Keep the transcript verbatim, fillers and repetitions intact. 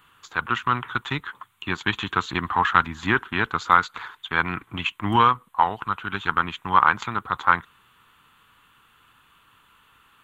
Establishment-Kritik. Hier ist wichtig, dass eben pauschalisiert wird. Das heißt, es werden nicht nur, auch natürlich, aber nicht nur einzelne Parteien